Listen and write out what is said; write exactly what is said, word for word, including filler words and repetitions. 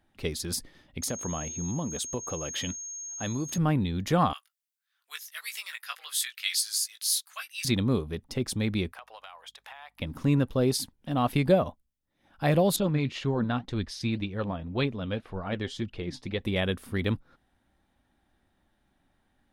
cases, except for my humongous book collection, I moved to my new job. With everything in a couple of suitcases, it's quite easy to move. It takes maybe a couple of hours to pack and clean the place, and off you go. I had also made sure not to exceed the airline weight limit for either suitcase to get the added freedom